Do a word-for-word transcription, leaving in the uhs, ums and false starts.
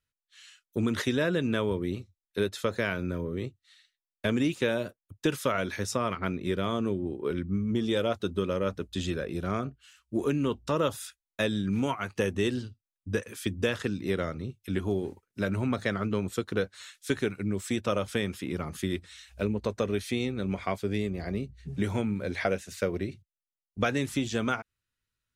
ومن خلال النووي الاتفاقية على النووي أمريكا بترفع الحصار عن إيران والمليارات الدولارات بتجي لإيران، وإنه الطرف المعتدل في الداخل الإيراني اللي هو لأن هم كان عندهم فكرة فكر إنه في طرفين في إيران، في المتطرفين المحافظين يعني اللي هم الحرس الثوري، وبعدين في جماعة